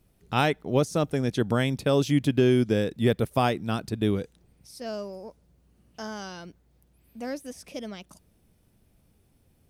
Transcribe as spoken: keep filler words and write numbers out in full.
Ike, what's something that your brain tells you to do that you have to fight not to do it? So, um, there's this kid in my cl-